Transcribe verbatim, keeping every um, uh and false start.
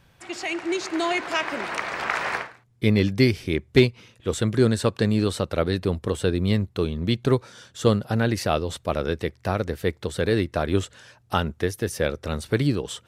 En el D G P, los embriones obtenidos a través de un procedimiento in vitro son analizados para detectar defectos hereditarios antes de ser transferidos.